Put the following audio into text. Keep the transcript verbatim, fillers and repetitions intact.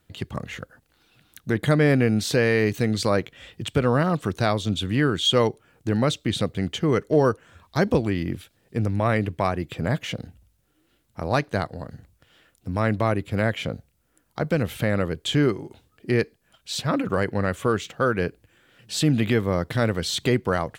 acupuncture. They come in and say things like, it's been around for thousands of years, so there must be something to it. Or, I believe in the mind-body connection. I like that one. The mind-body connection. I've been a fan of it too. It sounded right when I first heard it. Seemed to give a kind of escape route